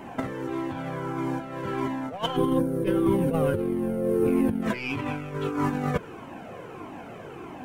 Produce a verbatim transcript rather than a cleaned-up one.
Walk down by the street.